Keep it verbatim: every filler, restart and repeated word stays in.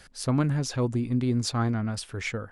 Someone has held the Indian sign on us for sure.